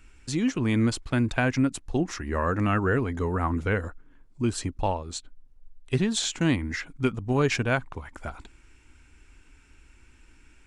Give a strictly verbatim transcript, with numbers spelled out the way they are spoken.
It's usually in Miss Plantagenet's poultry yard, and I rarely go round there." Lucy paused. "It is strange that the boy should act like that."